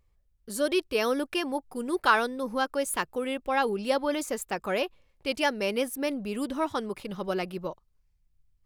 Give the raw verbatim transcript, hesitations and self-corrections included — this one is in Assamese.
যদি তেওঁলোকে মোক কোনো কাৰণ নোহোৱাকৈ চাকৰিৰ পৰা উলিয়াবলৈ চেষ্টা কৰে তেতিয়া মেনেজমেণ্ট বিৰোধৰ সন্মুখীন হ'ব লাগিব